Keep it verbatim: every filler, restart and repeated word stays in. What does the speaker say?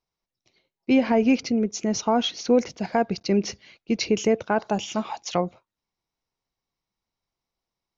Би хаягийг чинь мэдснээс хойш сүүлд захиа бичимц гэж хэлээд гар даллан хоцров.